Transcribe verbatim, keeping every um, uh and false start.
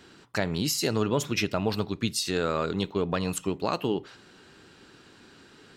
комиссия, но в любом случае там можно купить некую абонентскую плату.